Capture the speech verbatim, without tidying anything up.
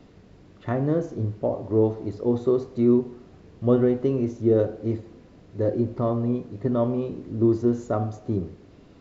China's import growth is also still moderating this year if the economy loses some steam